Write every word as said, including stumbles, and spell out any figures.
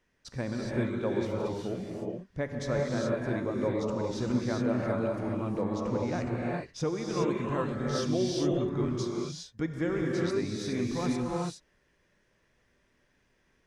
Came in at thirty dollars fifty-four. Pack and Say came in at thirty-one dollars twenty-seven. Countdown came in at forty-one dollars twenty-eight. So even on a comparatively small group of goods, big variances there you see in pricing.